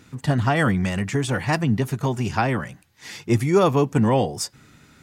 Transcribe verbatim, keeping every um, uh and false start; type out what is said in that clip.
ten hiring managers are having difficulty hiring. If you have open roles,